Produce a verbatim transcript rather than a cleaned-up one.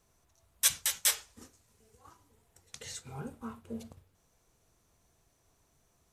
Semuanya apa?